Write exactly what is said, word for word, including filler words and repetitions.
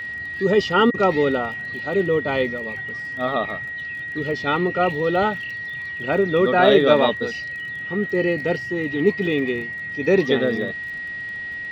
तू है शाम का भोला घर लौट आएगा वापस। हाँ हाँ तू है शाम का भोला घर लौट आएगा वापस। हम तेरे दर से जो निकलेंगे किधर जाएंगे।